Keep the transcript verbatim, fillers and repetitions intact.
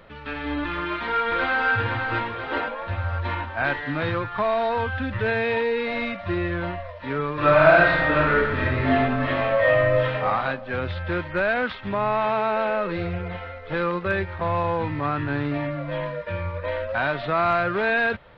At mail call today, dear, your last letter came. I just stood there smiling till they called my name. As I read